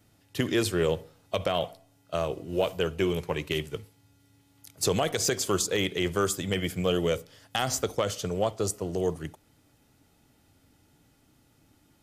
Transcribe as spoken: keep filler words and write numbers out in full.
to Israel about uh, what they're doing with what he gave them. So Micah six, verse eight, a verse that you may be familiar with, asks the question, what does the Lord require?